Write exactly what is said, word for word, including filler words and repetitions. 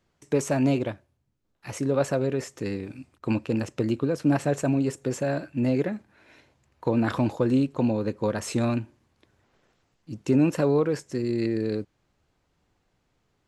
espesa negra. Así lo vas a ver, este, como que en las películas, una salsa muy espesa negra con ajonjolí como decoración. Y tiene un sabor, este,